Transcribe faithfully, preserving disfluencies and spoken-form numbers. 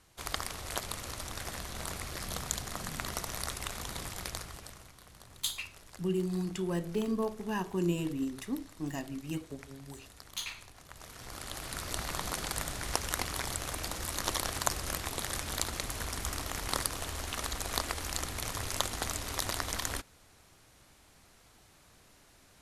Buli muntu wa ddembe okubaako n'ebintu nga bibye ku bubwe.